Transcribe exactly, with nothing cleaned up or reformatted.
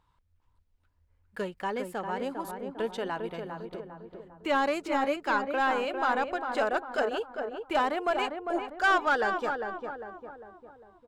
ગઈકાલે સવારે હું સ્કૂટર ચલાવી રહ્યો હતો ત્યારે જ્યારે કાગડાએ મારા પર ચરક કરી ત્યારે મને ઉબકા આવવા લાગ્યા.